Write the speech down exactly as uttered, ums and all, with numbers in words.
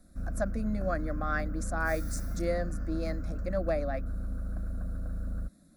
something new on your mind besides Jim's being taken away. Like,